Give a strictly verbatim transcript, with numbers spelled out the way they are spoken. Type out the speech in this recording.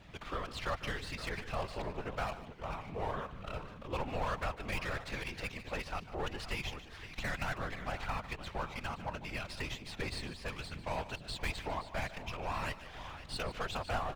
the crew instructors. He's here to tell us a little bit about uh, more, uh, a little more about the major activity taking place on board the station. Karen Nyberg and Mike Hopkins working on one of the uh, station spacesuits that was involved in the spacewalk back in July. So first off, Alan,